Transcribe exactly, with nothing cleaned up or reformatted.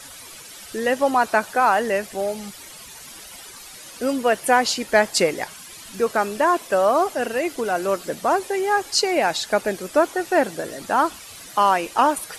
le vom ataca, le vom învăța și pe acelea. Deocamdată, regula lor de bază e aceeași ca pentru toate verbele, da? I ask